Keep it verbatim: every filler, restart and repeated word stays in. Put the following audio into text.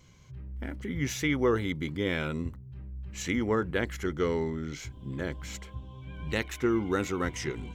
After you see where he began, see where Dexter goes next. Dexter Resurrection.